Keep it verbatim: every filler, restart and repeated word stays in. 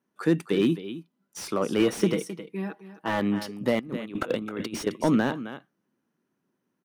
could be slightly acidic. Yeah. And then when you put in your adhesive on that,